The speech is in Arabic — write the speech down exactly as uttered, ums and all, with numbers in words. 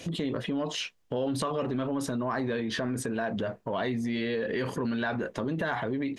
ممكن يبقى في ماتش هو مصغر دماغه مثلا ان هو عايز يشمس اللاعب ده، هو عايز ي- يخرم اللاعب ده. طب انت يا حبيبي